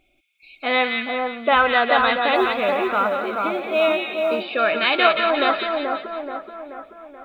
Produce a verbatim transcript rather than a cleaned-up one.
And I found out that my friend's hair got his hair is short, and I don't know nothing.